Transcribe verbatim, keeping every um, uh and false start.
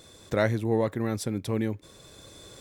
Trajes were walking around San Antonio.